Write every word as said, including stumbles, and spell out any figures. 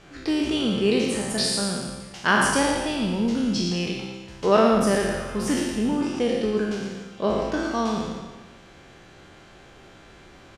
Бүтээлийн гэрэл цацарсан аз жаргалын мөнгөн жимээр уран зориг хүсэл тэмүүлэлээр дүүрэн угдах он